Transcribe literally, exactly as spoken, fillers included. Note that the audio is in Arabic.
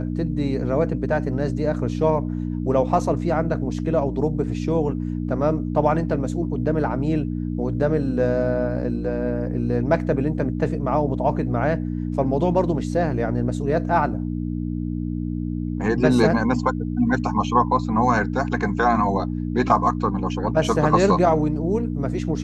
تدي الرواتب بتاعت الناس دي اخر الشهر، ولو حصل في عندك مشكله او دروب في الشغل تمام، طبعا انت المسؤول قدام العميل وقدام ال ال المكتب اللي انت متفق معاه ومتعاقد معاه، فالموضوع برضو مش سهل، يعني المسؤوليات اعلى. هي دي بس اللي ه- الناس فاكره انه يفتح مشروع خاص ان هو هيرتاح، لكن فعلا هو بيتعب اكتر من لو شغال في بس شركه خاصه. هنرجع ونقول مفيش مشكله